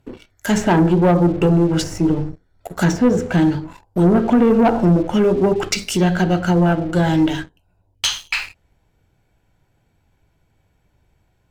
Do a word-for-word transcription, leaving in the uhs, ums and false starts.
kasangibwa Buddo mu Busiro ku kasozi kano wewakolerwa omukolo gw'okutikkira Kabaka wa Buganda.